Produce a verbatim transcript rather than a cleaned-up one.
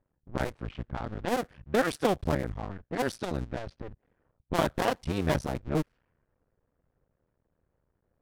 right for Chicago. They're they're still playing hard. They're still invested. But that team has like no